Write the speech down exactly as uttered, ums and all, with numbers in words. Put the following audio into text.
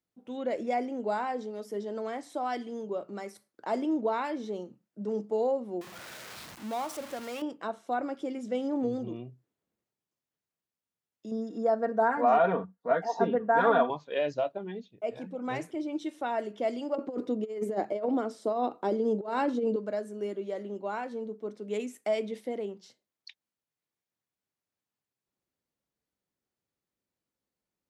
Cultura e a linguagem, ou seja, não é só a língua, mas a linguagem de um povo mostra também a forma que eles veem o mundo. Uhum. E e a verdade Claro, claro que a a sim. Não, é verdade uma é exatamente. é que É, por mais é. que a gente fale que a língua portuguesa é uma só, a linguagem do brasileiro e a linguagem do português é diferente.